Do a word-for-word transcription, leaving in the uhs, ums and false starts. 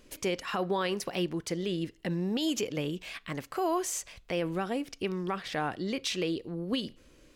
her wines were able to leave immediately. And of course, they arrived in Russia literally weeks